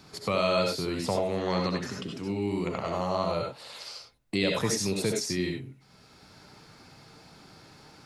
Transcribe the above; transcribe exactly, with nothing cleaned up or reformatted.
se passe, ils s'en vont dans les trucs et tout. Voilà. Et après saison sept, c'est